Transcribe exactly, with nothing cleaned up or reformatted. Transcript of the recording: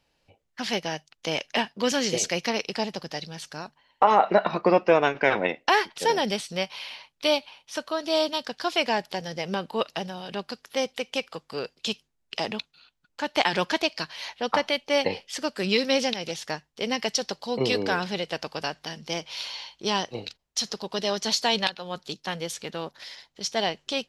カフェがあって、あ、ご存知ですか？ええ。行かれ、行かれたことありますか？あ、な、函館は何回もえあ、そうな行っております。んですね。で、そこでなんかカフェがあったので、まあ、ご、あの、六花亭って結構、け、あ、六花亭、あ、六花亭か。六花あ、亭ってえすごく有名じゃないですか。で、なんかちょっと高え、級感あふえれたとこだったんで、いや、え、えちょっとここでお茶したいなと思って行ったんですけど、そしたらケー